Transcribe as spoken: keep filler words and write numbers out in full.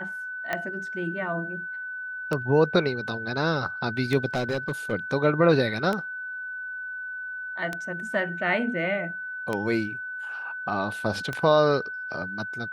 ऐसा कुछ लेके आओगे? तो वो तो नहीं बताऊंगा ना। अभी जो बता दिया तो फिर तो गड़बड़ हो जाएगा ना। अच्छा, तो सरप्राइज है। ओ वही। फर्स्ट ऑफ ऑल मतलब